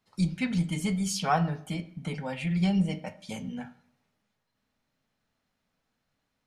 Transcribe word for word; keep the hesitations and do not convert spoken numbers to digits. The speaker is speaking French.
Il publie des éditions annotées des lois juliennes et papiennes.